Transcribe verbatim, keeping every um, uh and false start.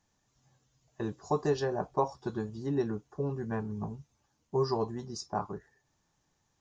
Elle protégeait la porte de ville et le pont du même nom, aujourd'hui disparu.